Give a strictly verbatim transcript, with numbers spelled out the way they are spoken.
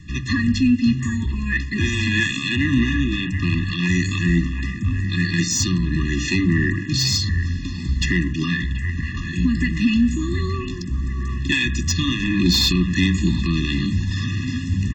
punching people or it's just... I don't remember that, but I, I, I, I saw my fingers turn black. Was it painful? Yeah, at the time it was so painful, but... Uh,